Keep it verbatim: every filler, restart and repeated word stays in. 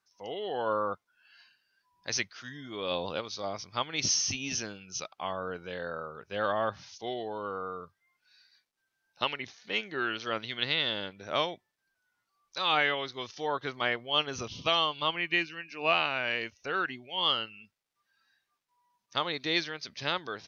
Four. I said cruel. That was awesome. How many seasons are there? There are four. How many fingers are on the human hand? Oh. Oh, I always go with four because my one is a thumb. How many days are in July? thirty-one. How many days are in September?